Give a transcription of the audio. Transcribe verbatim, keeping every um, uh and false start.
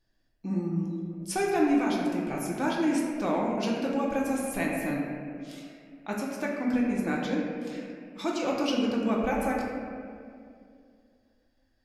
Co jest dla mnie ważne w tej pracy? Ważne jest to, żeby to była praca z sensem. A co to tak konkretnie znaczy? Chodzi o to, żeby to była praca,